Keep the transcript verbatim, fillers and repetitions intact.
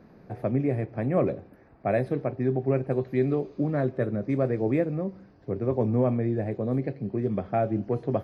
las familias españolas. Para eso el Partido Popular está construyendo una alternativa de gobierno, sobre todo con nuevas medidas económicas que incluyen bajadas de impuestos,